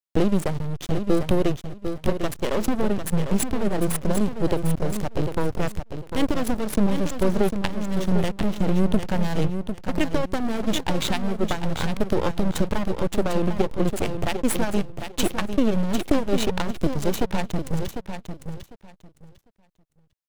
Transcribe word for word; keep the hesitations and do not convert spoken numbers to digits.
vplyvy zahraničnej kultúry. V podcaste Rozhovory sme vyspovedali skvelých hudobníkov z kapely Folklor. Tento rozhovor si môžeš pozrieť aj na našom Refresher YouTube kanáli. Okrem toho tam nájdeš aj šajnovú anketu o tom, čo práve počúvajú ľudia v uliciach Bratislavy, či aký je najstylovejší outfit zo šekáčov.